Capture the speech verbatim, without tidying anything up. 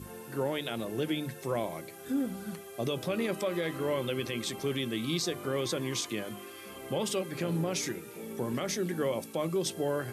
growing on a living frog. Although plenty of fungi grow on living things, including the yeast that grows on your skin, most don't become mushroom. For a mushroom to grow, a fungal spore